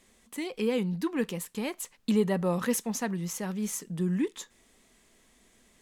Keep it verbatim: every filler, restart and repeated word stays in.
et a une double casquette. Il est d'abord responsable du service de lutte